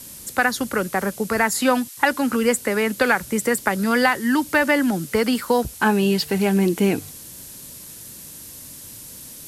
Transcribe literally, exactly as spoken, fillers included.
para su pronta recuperación. Al concluir este evento, la artista española Lupe Belmonte dijo: a mí especialmente